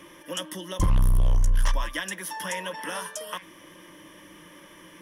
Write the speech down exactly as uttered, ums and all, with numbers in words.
When I pull up on the floor, while y'all niggas playing the block.